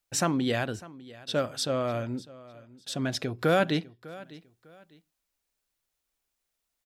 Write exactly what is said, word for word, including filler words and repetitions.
sammen med hjertet. Så, så, så man skal jo gøre det,